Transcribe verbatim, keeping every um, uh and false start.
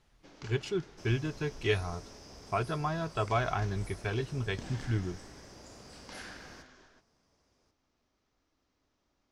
Ritschl bildete Gerhard Faltermeyer dabei einen gefährlichen rechten Flügel.